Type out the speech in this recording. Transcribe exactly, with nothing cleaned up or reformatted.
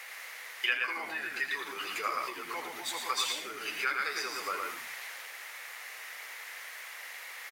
Il a commandé le ghetto de Riga et le camp de concentration de Riga-Kaiserwald.